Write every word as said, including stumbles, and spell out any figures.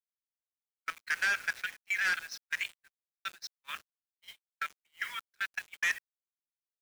el canal reflectirà l'esperit de tota l'esport i el millor entreteniment